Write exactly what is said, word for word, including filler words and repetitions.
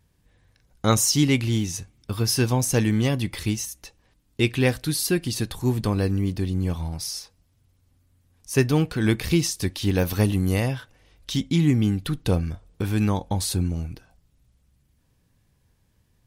Ainsi l'Église, recevant sa lumière du Christ, éclaire tous ceux qui se trouvent dans la nuit de l'ignorance. C'est donc le Christ qui est la vraie lumière, qui illumine tout homme venant en ce monde.